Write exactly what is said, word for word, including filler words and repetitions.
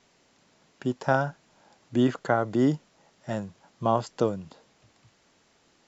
Pita Beef Galbi and Minestrone